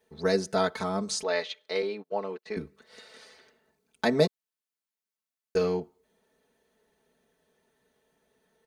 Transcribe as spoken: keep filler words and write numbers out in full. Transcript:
res dot com slash A one oh two. I mentioned, though,